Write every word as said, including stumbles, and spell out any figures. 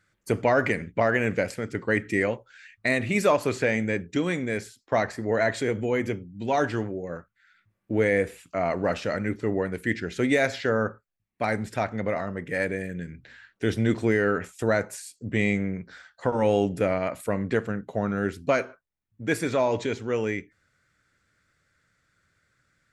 It's a bargain, bargain investment. It's a great deal. And he's also saying that doing this proxy war actually avoids a larger war with uh, Russia, a nuclear war in the future. So yes, sure, Biden's talking about Armageddon and there's nuclear threats being hurled uh, from different corners, but this is all just really